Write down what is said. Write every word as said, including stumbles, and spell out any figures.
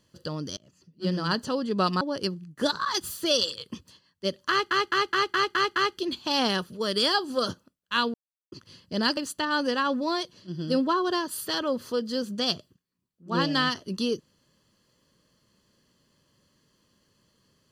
on that. You mm-hmm. know, I told you about my, if God said that I, I, I, I, I, I can have whatever I want and I get style that I want, mm-hmm. then why would I settle for just that? Why yeah. not get